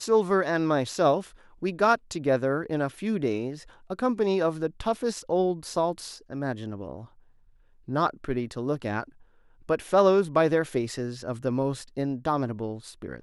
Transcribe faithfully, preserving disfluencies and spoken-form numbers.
Silver and myself, we got together in a few days a company of the toughest old salts imaginable. Not pretty to look at, but fellows by their faces of the most indomitable spirit.